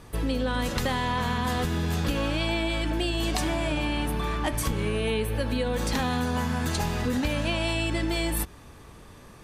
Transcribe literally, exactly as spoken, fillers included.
Me like that, give me a taste, a taste of your touch. We made a mistake.